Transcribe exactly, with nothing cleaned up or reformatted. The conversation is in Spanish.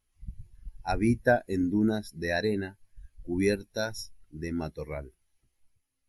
Habita en dunas de arena cubiertas de matorral.